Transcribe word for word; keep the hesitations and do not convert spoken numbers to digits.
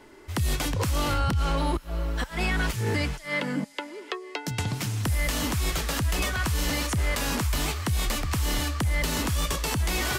Whoa, honey, I'm not pretending. Honey, I'm not pretending. Honey, I'm not